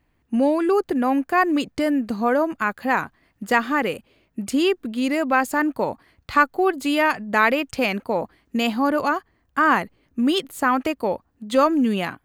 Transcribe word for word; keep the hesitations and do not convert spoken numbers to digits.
ᱢᱚᱣᱞᱩᱫ ᱱᱚᱝᱠᱟᱱ ᱢᱤᱫᱴᱟᱝ ᱫᱷᱚᱨᱚᱢ ᱟᱠᱷᱲᱟ ᱡᱟᱦᱟᱸᱨᱮ ᱰᱷᱤᱯ ᱜᱤᱨᱟᱹᱵᱟᱥᱟᱱ ᱠᱚ ᱴᱷᱟᱹᱠᱩᱨᱡᱤᱭᱟᱜ ᱫᱟᱲᱮ ᱴᱷᱮᱱ ᱠᱚ ᱱᱮᱦᱚᱨᱚᱜᱼᱟ ᱟᱨ ᱢᱤᱫ ᱥᱟᱣᱛᱮ ᱠᱚ ᱡᱚᱢᱼᱧᱩᱭᱟ ᱾